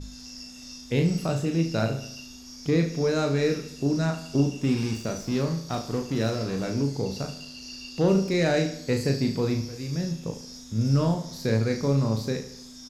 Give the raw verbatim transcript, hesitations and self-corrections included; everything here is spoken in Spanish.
en facilitar que pueda haber una utilización apropiada de la glucosa, porque hay ese tipo de impedimento. No se reconoce